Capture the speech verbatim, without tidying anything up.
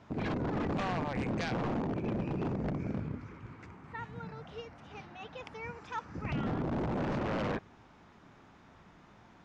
Oh, you got one. Some little kids can make it through tough ground.